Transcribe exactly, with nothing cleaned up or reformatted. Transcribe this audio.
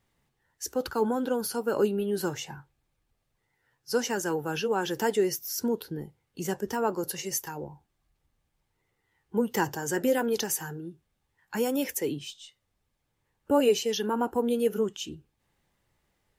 spotkał mądrą sowę o imieniu Zosia. Zosia zauważyła, że Tadzio jest smutny i zapytała go, co się stało. Mój tata zabiera mnie czasami, a ja nie chcę iść. Boję się, że mama po mnie nie wróci.